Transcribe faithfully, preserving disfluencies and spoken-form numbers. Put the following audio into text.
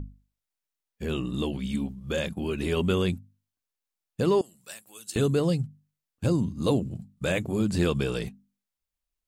Hello, you backwood hillbilly. Hello, backwoods hillbilly. Hello, backwoods hillbilly.